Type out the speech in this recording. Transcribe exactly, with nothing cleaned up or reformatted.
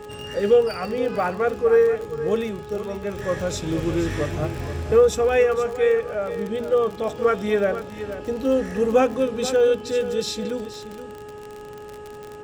এবং আমি বারবার করে বলি উত্তরবঙ্গের কথা, শিলিগুড়ির কথা, এবং সবাই আমাকে বিভিন্ন তকমা দিয়ে দেন, কিন্তু দুর্ভাগ্যের বিষয় হচ্ছে যে শিলু